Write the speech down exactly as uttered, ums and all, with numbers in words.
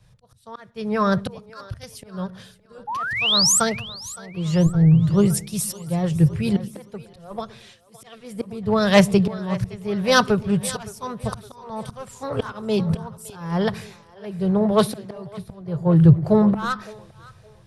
pour cent, atteignant un taux impressionnant de quatre-vingt-cinq pour cent des jeunes Druzes qui s'engagent depuis le sept octobre. Le service des Bédouins reste également très élevé. Un peu plus de soixante pour cent d'entre eux font l'armée dans Tsahal, avec de nombreux soldats occupant des rôles de combat.